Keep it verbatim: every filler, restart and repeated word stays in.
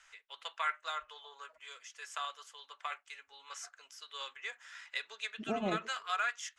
otoparklar dolu olabiliyor. İşte sağda solda park yeri bulma sıkıntısı doğabiliyor. E, bu gibi durumlarda evet. araç